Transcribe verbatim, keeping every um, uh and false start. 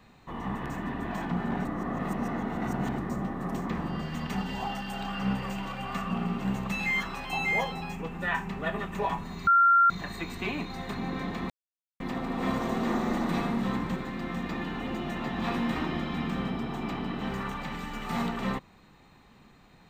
Whoa, look at that, eleven o'clock. That's sixteen.